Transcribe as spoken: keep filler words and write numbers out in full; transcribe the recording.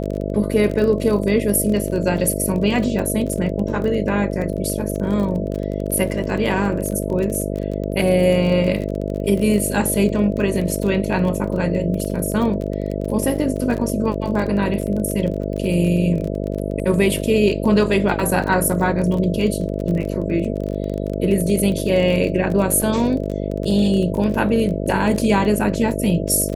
Porque, pelo que eu vejo, assim, dessas áreas que são bem adjacentes, né, contabilidade, administração, secretariado, essas coisas, é, eles aceitam, por exemplo, se tu entrar numa faculdade de administração, com certeza tu vai conseguir uma vaga na área financeira, porque eu vejo que, quando eu vejo as, as vagas no LinkedIn, né, que eu vejo, eles dizem que é graduação em contabilidade e áreas adjacentes.